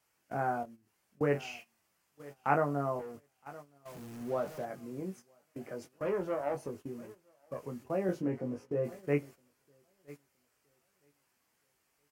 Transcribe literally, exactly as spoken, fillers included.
um, which I don't know. I don't know what that means because players are also human. But when players make a mistake, they